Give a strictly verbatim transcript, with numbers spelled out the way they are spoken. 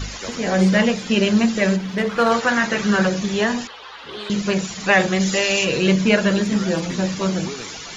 Sí, ahorita le quieren meter de todo con la tecnología y pues realmente le pierden el sentido a muchas cosas.